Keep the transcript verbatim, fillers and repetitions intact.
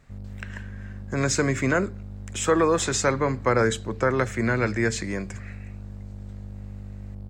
En la semifinal, solo dos se salvan para disputar la final al día siguiente.